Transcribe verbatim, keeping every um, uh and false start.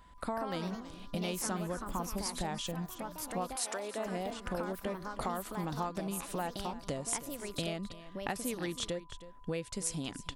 Carling, in a somewhat pompous fashion, walked straight ahead toward the carved mahogany flat-top desk, and, as he reached it, waved his hand.